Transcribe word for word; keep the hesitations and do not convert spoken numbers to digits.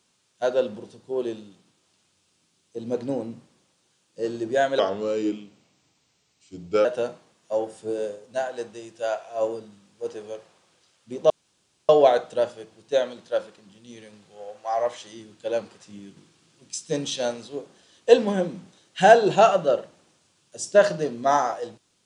هذا البروتوكول المجنون اللي بيعمل عمايل في الداتا او في نقل الداتا او وات ايفر، بيطوع الترافيك وتعمل ترافيك انجينيرنج وما اعرفش ايه وكلام كتير واكستنشنز و... المهم هل هقدر استخدم مع